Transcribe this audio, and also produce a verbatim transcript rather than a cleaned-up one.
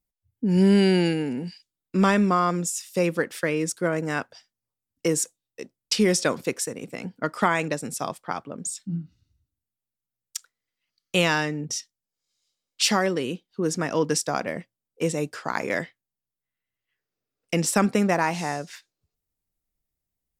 Mm. My mom's favorite phrase growing up is tears don't fix anything, or crying doesn't solve problems. Mm. And Charlie, who is my oldest daughter, is a crier. And something that I have